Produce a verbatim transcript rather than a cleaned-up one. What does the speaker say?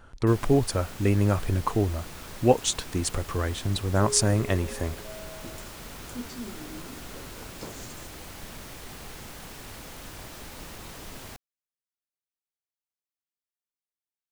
The reporter, leaning up in a corner, watched these preparations without saying anything.